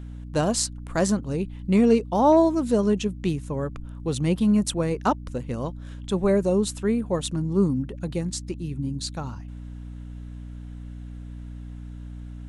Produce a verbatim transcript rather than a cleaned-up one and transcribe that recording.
Thus, presently, nearly all the village of Beethorpe was making its way up the hill to where those three horsemen loomed against the evening sky.